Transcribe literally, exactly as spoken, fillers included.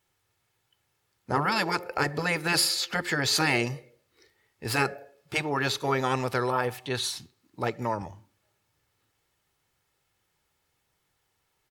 Now, really what I believe this scripture is saying is that people were just going on with their life just like normal.